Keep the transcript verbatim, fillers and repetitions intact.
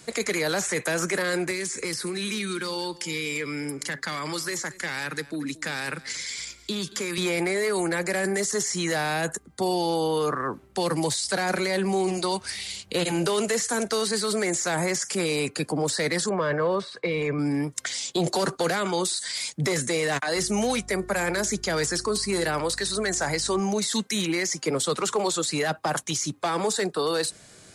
Que quería las tetas grandes es un libro que, que acabamos de sacar, de publicar, y que viene de una gran necesidad por, por mostrarle al mundo en dónde están todos esos mensajes que, que como seres humanos eh, incorporamos desde edades muy tempranas y que a veces consideramos que esos mensajes son muy sutiles y que nosotros como sociedad participamos en todo eso.